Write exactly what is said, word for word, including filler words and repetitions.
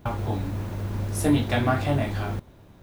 ครับผมสนิทกันมากแค่ไหนครับ